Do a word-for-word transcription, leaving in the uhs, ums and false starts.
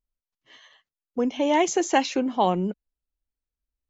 Mwynheais y sesiwn hon